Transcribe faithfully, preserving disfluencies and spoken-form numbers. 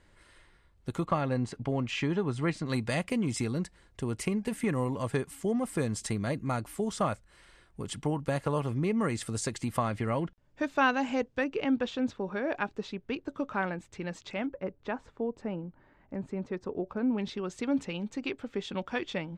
The Cook Islands-born shooter was recently back in New Zealand to attend the funeral of her former Ferns teammate Mark Forsyth, which brought back a lot of memories for the sixty-five-year-old. Her father had big ambitions for her after she beat the Cook Islands tennis champ at just fourteen and sent her to Auckland when she was seventeen to get professional coaching.